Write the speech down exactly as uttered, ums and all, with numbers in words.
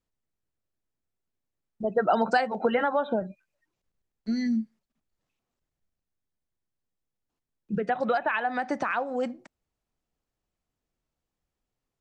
بتبقى مختلفة وكلنا بشر. امم. بتاخد وقت على ما تتعود.